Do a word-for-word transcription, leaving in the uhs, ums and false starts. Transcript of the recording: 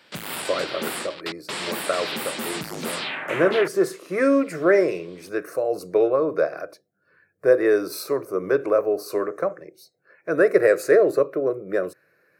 five hundred companies and one thousand companies and more. And then there's this huge range that falls below that, that is sort of the mid-level sort of companies. And they could have sales up to, you know,